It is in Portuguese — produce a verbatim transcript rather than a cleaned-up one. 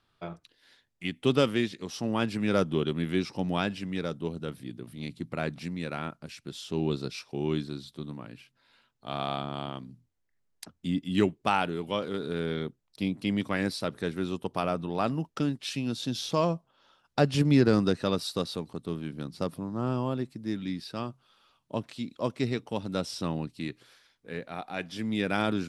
Ah. E toda vez, eu sou um admirador, eu me vejo como admirador da vida. Eu vim aqui para admirar as pessoas, as coisas e tudo mais. Ah, e, e eu paro, eu, eu, quem, quem me conhece sabe que às vezes eu tô parado lá no cantinho, assim, só admirando aquela situação que eu tô vivendo, sabe? Falando, ah, olha que delícia, ó, ó, que, ó que recordação aqui. É, a, admirar os,